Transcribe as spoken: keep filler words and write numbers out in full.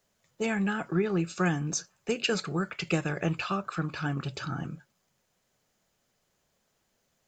They are not really friends, they just work together and talk from time to time.